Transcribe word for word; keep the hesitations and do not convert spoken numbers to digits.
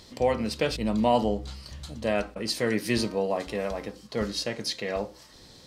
Important, especially in a model that is very visible, like a, like a thirty second scale.